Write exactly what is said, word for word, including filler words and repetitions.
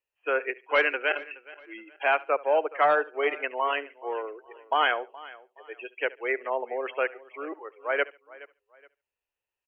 So it's quite an event. We passed up all the cars waiting in line for you know, miles, and they just kept waving all the motorcycles through. It was right up, right up, right up.